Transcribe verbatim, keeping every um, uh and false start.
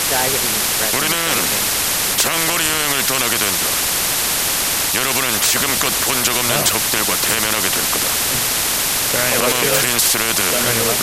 우리는 장거리 여행을 떠나게 된다. 여러분은 지금껏 본 적 없는 적들과 대면하게 될 거다. 아마 프린스 레드,